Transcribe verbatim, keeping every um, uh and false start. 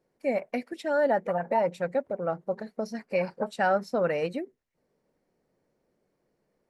Que he escuchado de la terapia de choque por las pocas cosas que he escuchado sobre ello.